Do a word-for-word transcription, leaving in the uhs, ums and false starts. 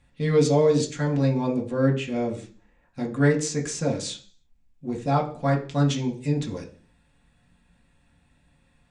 He was always trembling on the verge of a great success without quite plunging into it.